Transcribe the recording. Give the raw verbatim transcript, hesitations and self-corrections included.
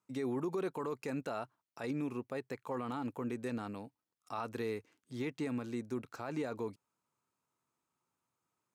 ಗೆ ಉಡುಗೊರೆ ಕೊಡೋಕೆ ಅಂತ ಐನೂರು ರೂಪಾಯಿ ತೆಕ್ಕೊಳ್ಳೋಣ ಅನ್ಕೊಂಡಿದ್ದೆ ನಾನು. ಆದ್ರೆ ಎ ಟಿ ಎಂ ಅಲ್ಲಿ ದುಡ್ಡು ಖಾಲಿ ಆಗೋಗಿ